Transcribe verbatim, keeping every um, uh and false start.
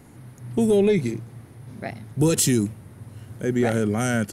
Who gonna leak it? Right. But you. They be right. out here lying.